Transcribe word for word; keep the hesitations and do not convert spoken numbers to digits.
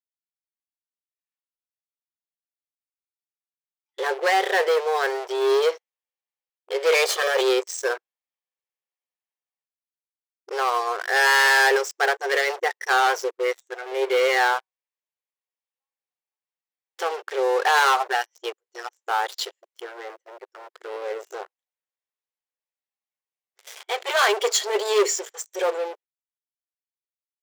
La guerra dei mondi, io direi Keanu Reeves. No, eh, l'ho sparata veramente a caso questa, non ho idea. Tom Cruise, ah vabbè sì, poteva starci effettivamente anche Tom Cruise. Eh però anche Keanu Reeves fa ste robe un